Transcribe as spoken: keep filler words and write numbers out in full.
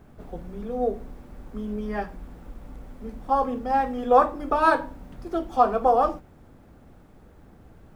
ผมมีลูกมีเมียมีพ่อมีแม่มีรถมีบ้านที่ต้องผ่อนนะบอส